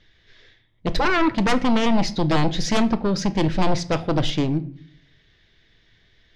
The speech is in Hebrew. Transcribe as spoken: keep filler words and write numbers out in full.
אתמול קיבלתי מייל מסטודנט שסיים את הקורס איתי לפני מספר חודשים,